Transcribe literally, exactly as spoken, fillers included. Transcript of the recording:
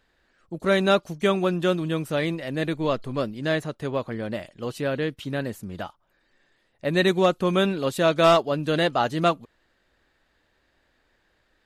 우크라이나 국영원전 운영사인 에네르고아톰은 이날 사태와 관련해 러시아를 비난했습니다. 에네르고아톰은 러시아가 원전의 마지막